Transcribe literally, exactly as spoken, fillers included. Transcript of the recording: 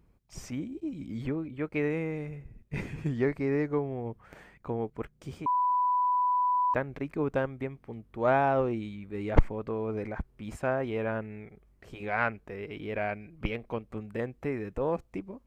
Sí, y yo, yo quedé, yo quedé como, como, ¿por qué je- tan rico, tan bien puntuado? Y veía fotos de las pizzas y eran gigantes, y eran bien contundentes y de todos tipos.